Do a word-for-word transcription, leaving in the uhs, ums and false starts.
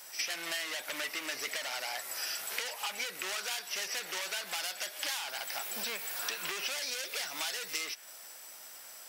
में या कमेटी में जिक्र आ रहा है, तो अब ये दो हज़ार छह से दो हज़ार बारह तक क्या आ रहा था जी। दूसरा ये कि हमारे देश